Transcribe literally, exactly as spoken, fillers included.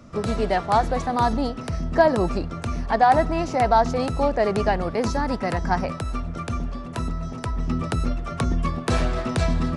की दरख्वास्त पर समाअत कल होगी। अदालत ने शहबाज शरीफ को तलबी का नोटिस जारी कर रखा है।